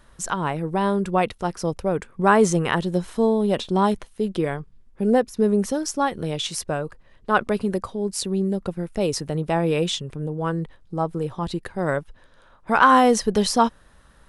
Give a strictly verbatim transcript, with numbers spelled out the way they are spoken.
His eye, her round, white, flexile throat rising out of the full yet lithe figure, her lips moving so slightly as she spoke, not breaking the cold, serene look of her face with any variation from the one lovely, haughty curve, her eyes with their soft